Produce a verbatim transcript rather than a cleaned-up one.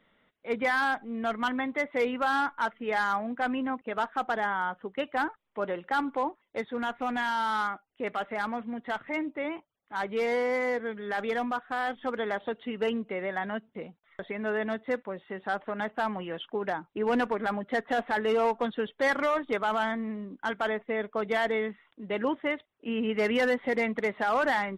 ella normalmente se iba hacia un camino que baja para Azuqueca, por el campo. Es una zona que paseamos mucha gente. Ayer la vieron bajar sobre las ocho y veinte de la noche. Siendo de noche, pues esa zona está muy oscura. Y bueno, pues la muchacha salió con sus perros, llevaban al parecer collares de luces y debió de ser entre esa hora,